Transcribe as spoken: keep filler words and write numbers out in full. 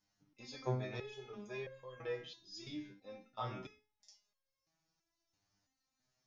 is a combination of their four names Ziv and Andi.